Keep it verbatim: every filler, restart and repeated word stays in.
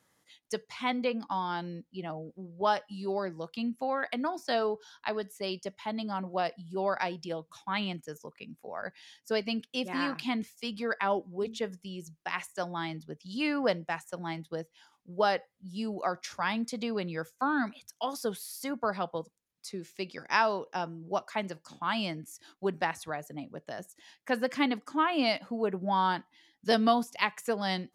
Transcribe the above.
depending on, you know, what you're looking for. And also, I would say, depending on what your ideal client is looking for. So I think if yeah. you can figure out which of these best aligns with you and best aligns with what you are trying to do in your firm, it's also super helpful to figure out um, what kinds of clients would best resonate with this. Because the kind of client who would want the most excellent